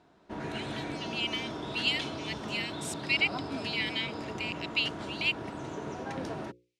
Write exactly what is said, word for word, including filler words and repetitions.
न्यूनतमेन बियर् मद्य स्पिरिट् मूल्यानां कृते अपि उल्लेख्